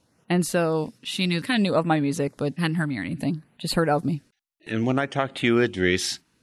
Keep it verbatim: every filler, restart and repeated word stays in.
And so she knew, kind of knew of my music, but hadn't heard me or anything. Just heard of me. And when I talked to you, Idris,